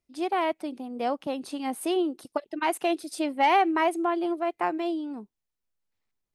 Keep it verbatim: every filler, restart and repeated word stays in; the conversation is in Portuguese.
Direto, entendeu? Quentinho assim, que quanto mais quente tiver, mais molinho vai estar meinho.